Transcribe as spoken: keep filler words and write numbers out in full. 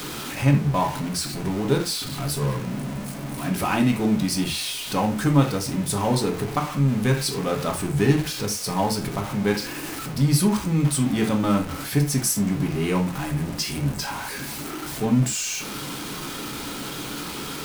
Handmarkings Rodet, also eine Vereinigung, die sich darum kümmert, dass eben zu Hause gebacken wird oder dafür wirbt, dass zu Hause gebacken wird. Die suchten zu ihrem vierzigsten Jubiläum einen Thementag. Und